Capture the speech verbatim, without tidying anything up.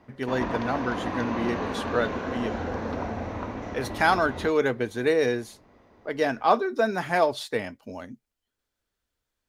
manipulate the numbers, you're going to be able to spread the field. As counterintuitive as it is, again, other than the health standpoint,